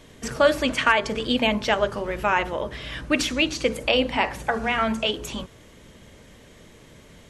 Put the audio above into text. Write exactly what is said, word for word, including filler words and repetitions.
It's closely tied to the evangelical revival, which reached its apex around eighteen